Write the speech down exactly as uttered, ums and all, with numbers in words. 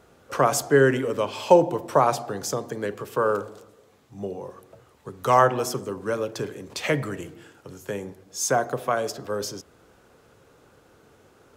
prosperity or the hope of prospering something they prefer more, regardless of the relative integrity of the thing sacrificed versus